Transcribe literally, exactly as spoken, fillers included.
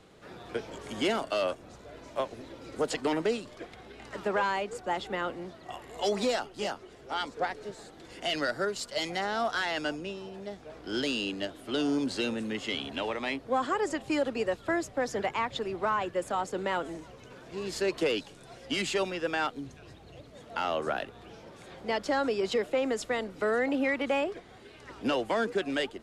Uh, yeah, uh, uh, what's it gonna be? The ride, Splash Mountain. Uh, oh, yeah, yeah. I'm practiced and rehearsed, and now I am a mean, lean, flume-zooming machine. Know what I mean? Well, how does it feel to be the first person to actually ride this awesome mountain? Piece of cake. You show me the mountain, I'll ride it. Now tell me, is your famous friend Vern here today? No, Vern couldn't make it.